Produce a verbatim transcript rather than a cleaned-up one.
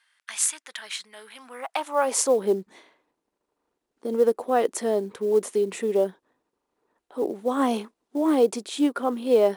I said that I should know him wherever I saw him. Then with a quiet turn towards the intruder, "Oh, why, why did you come here?"